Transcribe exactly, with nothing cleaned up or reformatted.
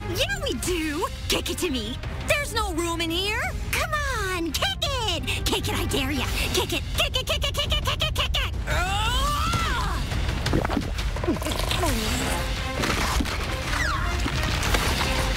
Yeah, we do. Kick it to me. There's no room in here. Come on, kick it. Kick it, I dare ya. Kick it, kick it, kick it, kick it, kick it, kick it. Oh!